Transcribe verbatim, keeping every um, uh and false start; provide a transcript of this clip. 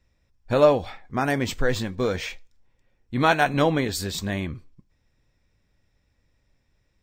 Hello, my name is President Bush. You might not know me as this name,